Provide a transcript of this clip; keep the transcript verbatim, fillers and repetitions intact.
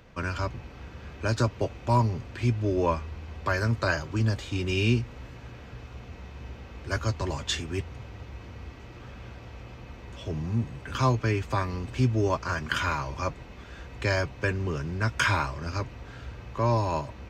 นะครับและจะปกป้องพี่บัวไปตั้งแต่วินาทีนี้และก็ตลอดชีวิตผมเข้าไปฟังพี่บัวอ่านข่าวครับแกเป็นเหมือนนักข่าวนะครับก็